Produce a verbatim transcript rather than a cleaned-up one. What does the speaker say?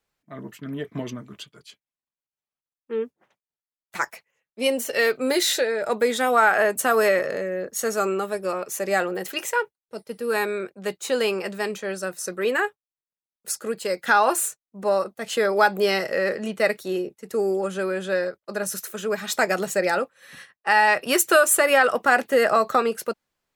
Albo przynajmniej jak można go czytać. Hmm. Tak. Więc y, mysz y, obejrzała y, cały y, sezon nowego serialu Netflixa pod tytułem The Chilling Adventures of Sabrina. W skrócie Chaos, bo tak się ładnie y, literki tytułu ułożyły, że od razu stworzyły hashtaga dla serialu. E, jest to serial oparty o komiks pod